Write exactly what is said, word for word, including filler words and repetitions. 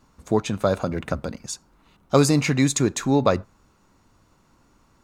Fortune five hundred companies. I was introduced to a tool by